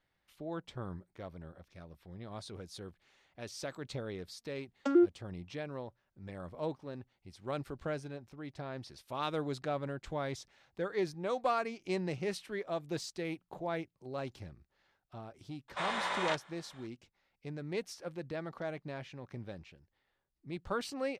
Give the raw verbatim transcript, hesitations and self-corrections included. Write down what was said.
four-term governor of California, also had served as Secretary of State, Attorney General, Mayor of Oakland. He's run for president three times. His father was governor twice. There is nobody in the history of the state quite like him. Uh, he comes to us this week in the midst of the Democratic National Convention. Me personally,